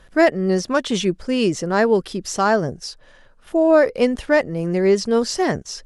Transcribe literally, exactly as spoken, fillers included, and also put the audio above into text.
Threaten as much as you please, and I will keep silence. For in threatening there is no sense,